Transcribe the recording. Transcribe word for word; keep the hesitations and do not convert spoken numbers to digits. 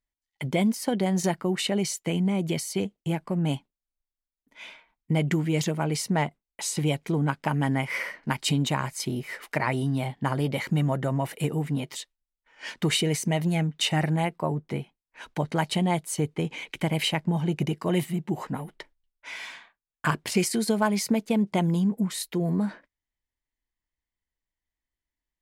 Den co den zakoušeli stejné děsi jako my. Nedůvěřovali jsme světlu na kamenech, na činžácích, v krajině, na lidech mimo domov i uvnitř. Tušili jsme v něm černé kouty, potlačené city, které však mohly kdykoliv vybuchnout. A přisuzovali jsme těm temným ústům